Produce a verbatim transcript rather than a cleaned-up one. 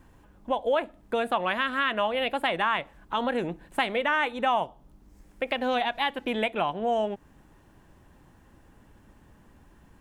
บอกโอ๊ยเกินสองร้อยห้าสิบห้าน้องยังไงก็ใส่ได้เอามาถึงใส่ไม่ได้อีดอกเป็นกระเทยแอปแอดจะตีนเล็กหรองง